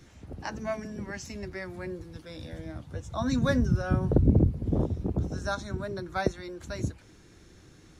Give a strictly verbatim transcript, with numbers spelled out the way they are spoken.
At the moment we're seeing a bit of wind in the Bay Area, but it's only wind though, because there's actually a wind advisory in place.